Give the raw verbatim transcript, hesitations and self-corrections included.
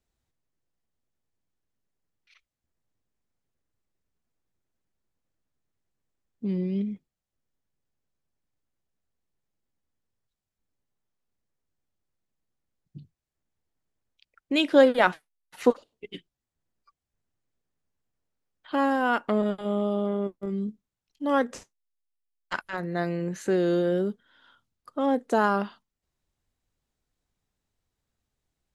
อืมนี่เคยอยากฝึกถ้าเออนอกจากอ่านหนังสือก็จะ